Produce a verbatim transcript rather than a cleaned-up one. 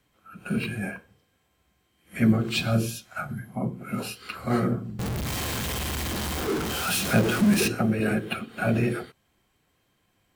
Protože mimo čas, a mimo prostor, a jsme tu my sami, a je to tady.